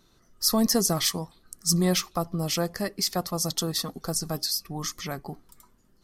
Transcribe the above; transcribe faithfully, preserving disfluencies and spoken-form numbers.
Słońce zaszło. Zmierzch padł na rzekę i światła zaczęły się ukazywać wzdłuż brzegu.